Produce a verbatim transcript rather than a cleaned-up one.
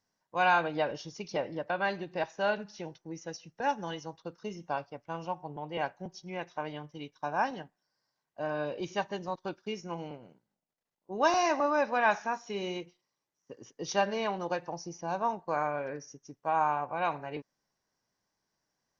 Voilà, bah, il y a, je sais qu'il y a, il y a pas mal de personnes qui ont trouvé ça super. Dans les entreprises, il paraît qu'il y a plein de gens qui ont demandé à continuer à travailler en télétravail. Euh, et certaines entreprises l'ont. Ouais, ouais, ouais, voilà, ça c'est. c'est- Jamais on n'aurait pensé ça avant, quoi. Euh, C'était pas. Voilà, on allait